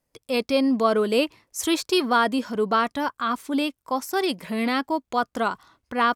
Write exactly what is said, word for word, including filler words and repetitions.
एटेनबरोले सृष्टिवादीहरूबाट आफूले कसरी घृणाको पत्र प्राप्त